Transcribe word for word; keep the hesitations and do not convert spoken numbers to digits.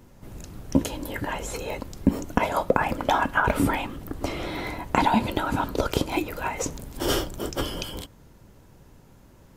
Can you guys see it? I hope I'm not out of frame. I don't even know if I'm looking at you guys.